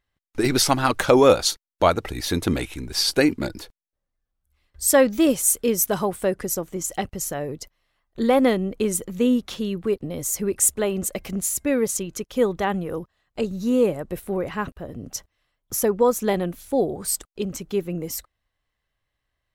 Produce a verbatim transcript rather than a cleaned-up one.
that he was somehow coerced by the police into making this statement. So this is the whole focus of this episode. Lennon is the key witness who explains a conspiracy to kill Daniel a year before it happened. So was Lennon forced into giving this?